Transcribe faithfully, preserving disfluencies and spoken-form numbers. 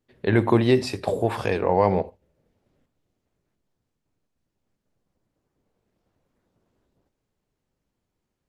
Et le collier, c'est trop frais, genre vraiment.